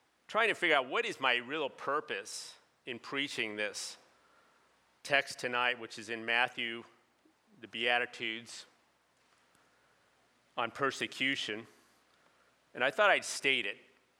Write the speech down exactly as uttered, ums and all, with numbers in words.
trying to figure out what is my real purpose in preaching this text tonight, which is in Matthew, the Beatitudes, on persecution. And I thought I'd state it.